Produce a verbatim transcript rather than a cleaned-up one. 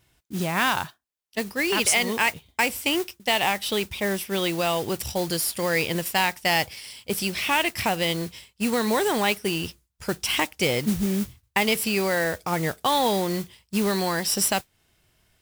Yeah. Agreed. Absolutely. And I, I think that actually pairs really well with Huldah's story and the fact that if you had a coven, you were more than likely protected. Mm-hmm. And if you were on your own, you were more susceptible